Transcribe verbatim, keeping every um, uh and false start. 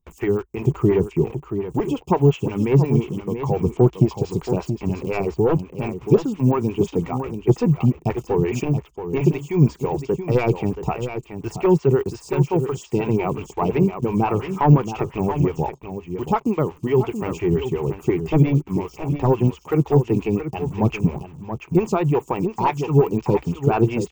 fear into creative fuel. We just published an amazing book called The Four Keys to Success in an A I World, and this is more than just a guide. It's a deep exploration into the human skills that A I can't touch, the skills that are essential for standing out and thriving no matter how much technology evolves. We're talking about real differentiators here, like creativity, emotional intelligence, critical thinking, and much more. Inside, you'll find actionable insights and strategies